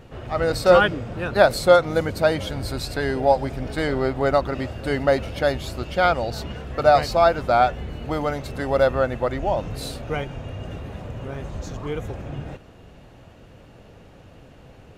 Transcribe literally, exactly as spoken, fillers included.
I mean, there's certain, yeah. Yeah, certain limitations as to what we can do. We're not going to be doing major changes to the channels, but outside right. of that, we're willing to do whatever anybody wants. Great, great. This is beautiful.